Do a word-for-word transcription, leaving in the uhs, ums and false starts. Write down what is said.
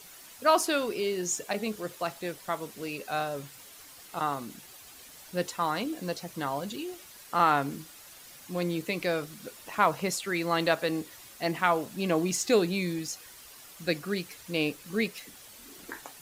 It also is, I think, reflective probably of um, the time and the technology. Um, when you think of how history lined up and, and how, you know, we still use the Greek name, Greek